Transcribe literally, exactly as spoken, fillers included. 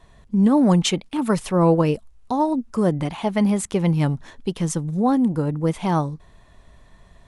No one should ever throw away all good that heaven has given him because of one good withheld.